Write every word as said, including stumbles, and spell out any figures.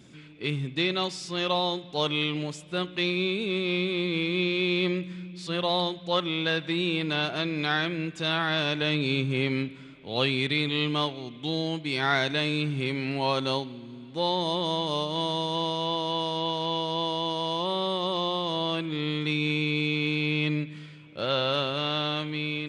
اهدنا الصراط المستقيم صراط الذين أنعمت عليهم غير المغضوب عليهم ولا الضالين. آمين.